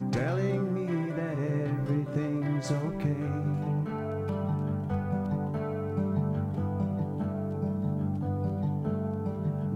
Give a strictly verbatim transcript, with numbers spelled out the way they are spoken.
telling me that everything's okay.